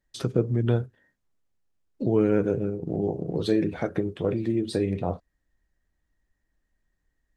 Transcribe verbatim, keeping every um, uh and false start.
استفاد منها و... و... وزي الحاج متولي وزي العبد